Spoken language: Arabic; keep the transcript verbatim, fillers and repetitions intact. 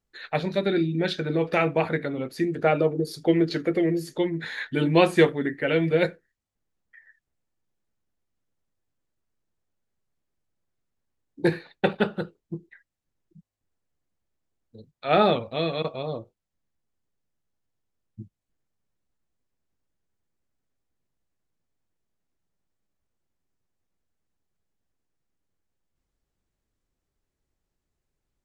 عشان خاطر المشهد اللي هو بتاع البحر، كانوا لابسين بتاع اللي هو بنص كم، تيشيرتاتهم بنص كم للمصيف وللكلام ده. اه اه اه اه.